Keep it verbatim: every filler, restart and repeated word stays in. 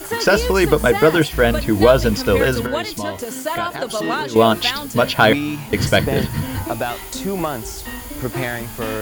successfully, but my brother's friend, who was and still is very small, got absolutely launched much higher than expected. About two months preparing for